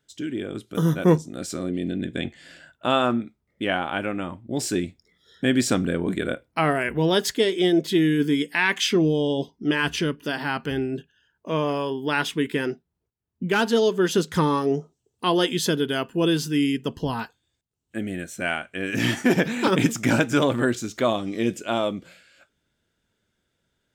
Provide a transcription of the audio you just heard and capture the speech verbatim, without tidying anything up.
studios, but that doesn't necessarily mean anything. Um, yeah, I don't know. We'll see. Maybe someday we'll get it. All right. Well, let's get into the actual matchup that happened uh, last weekend. Godzilla versus Kong. I'll let you set it up. What is the, the plot? I mean, it's that. It, it's Godzilla versus Kong. It's um,